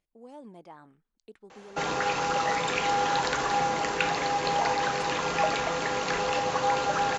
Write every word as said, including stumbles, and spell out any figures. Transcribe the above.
Well, madame, it will be a long